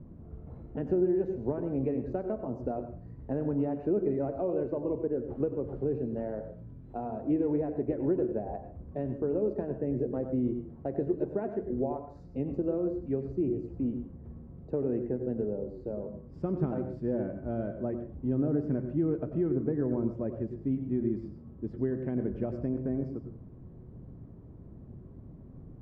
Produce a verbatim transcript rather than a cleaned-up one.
And so they're just running and getting stuck up on stuff, and then when you actually look at it, you're like, oh, there's a little bit of lip of collision there. Uh, either we have to get rid of that, and for those kind of things, it might be, like, because if Ratchet walks into those, you'll see his feet totally clip into those, so. Sometimes, like, yeah, uh, like, you'll notice in a few, a few of the bigger ones, like, his feet do these, this weird kind of adjusting things.